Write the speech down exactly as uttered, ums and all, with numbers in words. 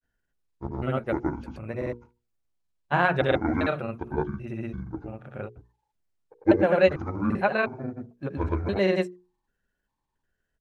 No te responder. Ah, yo sí, sí, sí, como que perdón. Bueno, hombre, habla, lo- lo- es